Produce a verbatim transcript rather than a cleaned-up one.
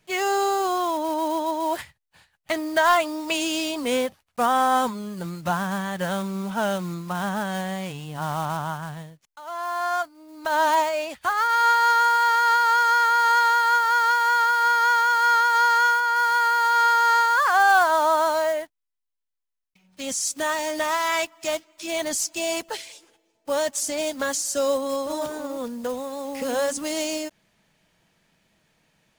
you, and I mean it from the bottom of my heart, of my heart. This night like I can't escape what's in my soul, no, 'cause we